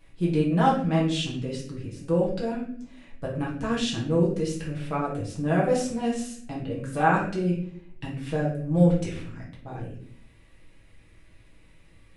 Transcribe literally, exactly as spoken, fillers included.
He did not mention this to his daughter, but Natasha noticed her father's nervousness and anxiety and felt mortified by it.